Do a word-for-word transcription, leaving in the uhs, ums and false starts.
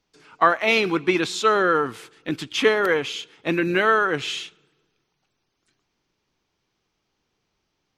Our aim would be to serve and to cherish and to nourish